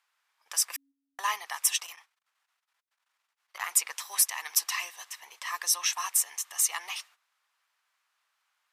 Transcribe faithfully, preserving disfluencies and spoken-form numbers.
und das Gefühl, alleine dazustehen. Der einzige Trost, der einem zuteil wird, wenn die Tage so schwarz sind, dass sie an Nächten